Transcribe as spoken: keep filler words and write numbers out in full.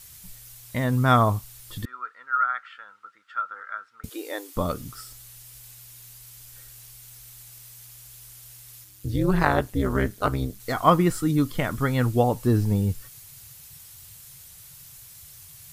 and mouth to do with interaction with each other as Mickey and Bugs. You had the original, I mean, obviously you can't bring in Walt Disney